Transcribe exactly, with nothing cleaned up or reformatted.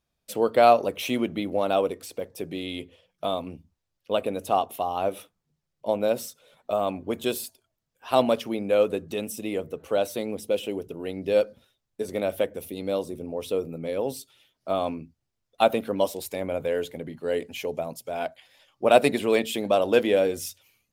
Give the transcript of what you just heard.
workout, like she would be one I would expect to be um, like in the top five on this, um, with just how much we know the density of the pressing, especially with the ring dip, is going to affect the females even more so than the males. Um, I think her muscle stamina there is going to be great and she'll bounce back. What I think is really interesting about Olivia is